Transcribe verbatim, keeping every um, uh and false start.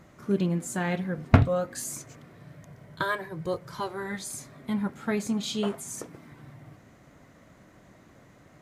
including inside her books, on her book covers, and her pricing sheets.